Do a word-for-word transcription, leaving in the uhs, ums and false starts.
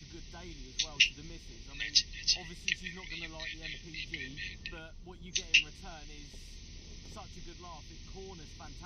good daily as well to the missus. I mean, obviously she's not going to like the M P G, but what you get in return is such a good laugh. It corners fantastic.